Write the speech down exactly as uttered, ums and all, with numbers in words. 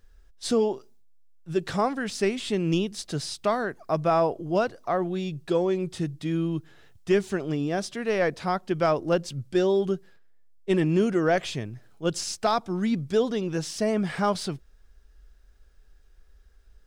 So the conversation needs to start about what are we going to do differently. Yesterday I talked about let's build in a new direction. Let's stop rebuilding the same house of